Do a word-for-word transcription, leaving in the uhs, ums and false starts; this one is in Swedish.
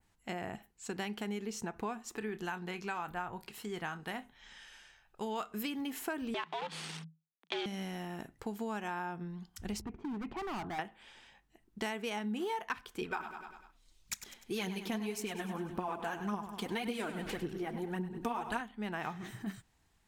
Eh, så den kan ni lyssna på. Sprudlande, glada och firande. Och vill ni följa oss eh, på våra respektive kanaler där vi är mer aktiva. Jenny kan ju se när hon badar naken. Nej, det gör ju inte Jenny, men badar menar jag.